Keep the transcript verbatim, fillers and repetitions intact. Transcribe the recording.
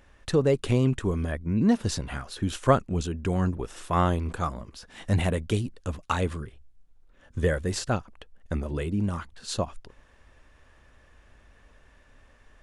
till they came to a magnificent house whose front was adorned with fine columns, and had a gate of ivory. There they stopped, and the lady knocked softly.